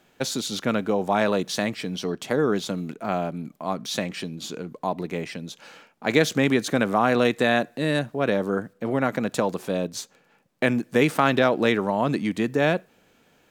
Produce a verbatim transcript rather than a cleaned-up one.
This is going to go violate sanctions or terrorism um, uh, sanctions uh, obligations. I guess maybe it's going to violate that. Eh, whatever. And we're not going to tell the feds. And they find out later on that you did that.